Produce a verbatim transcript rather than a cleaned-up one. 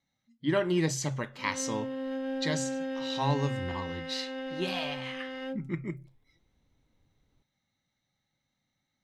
You don't need a separate castle, just a hall of knowledge. Yeah.